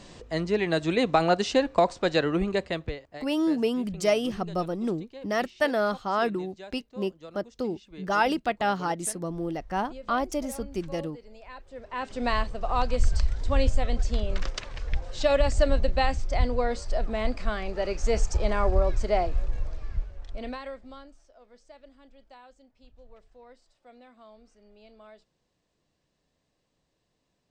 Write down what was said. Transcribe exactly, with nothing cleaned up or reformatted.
Angelina Jolie বাংলাদেশের Cox's Bazar রোಹಿಂಗ್ಯಾ ಕ್ಯಾಂಪೆ Qing wing ಜೈ ಹಬ್ಬವನ್ನು ನರ್ತನ, ಹಾಡು, ಪಿಕ್ನಿಕ್ ಮತ್ತು ಗಾಳಿಪಟ ಹಾರಿಸುವ ಮೂಲಕ ಆಚರಿಸುತ್ತಿದ್ದರು. Aftermath of August twenty seventeen showed us some of the best and worst of mankind that exist in our world today. In a matter of months, over seven hundred thousand people were forced from their homes in Myanmar's